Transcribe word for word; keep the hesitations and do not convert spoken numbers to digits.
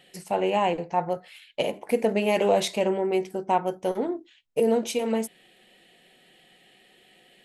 eu falei, ah, eu tava. É porque também era, eu acho que era um momento que eu tava tão. Eu não tinha mais